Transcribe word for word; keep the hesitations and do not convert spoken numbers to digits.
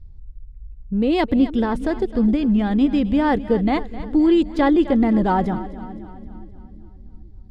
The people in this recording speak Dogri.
में अपनी क्लासा च तुं'दे ञ्याणे दे ब्यहार कन्नै पूरी चाल्ली कन्नै नराज आं!